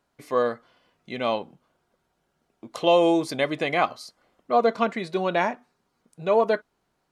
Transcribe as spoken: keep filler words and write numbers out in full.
for, you know, clothes and everything else. No other country is doing that. No other